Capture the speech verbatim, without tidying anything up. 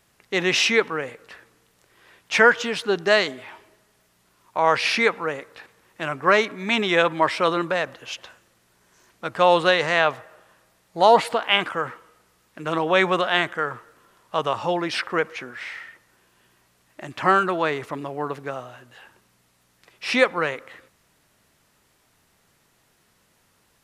It is shipwrecked. Churches today are shipwrecked, and a great many of them are Southern Baptist because they have lost the anchor and done away with the anchor of the Holy Scriptures and turned away from the Word of God. Shipwreck.